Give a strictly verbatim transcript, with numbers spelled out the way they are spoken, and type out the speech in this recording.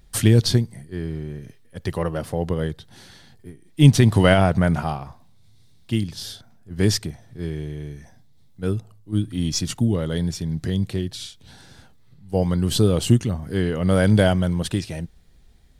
flere ting, øh, at det godt at være forberedt. En ting kunne være, at man har gels væske øh, med ud i sit skur eller ind i sin pain cage, hvor man nu sidder og cykler. Øh, og noget andet er, at man måske skal have en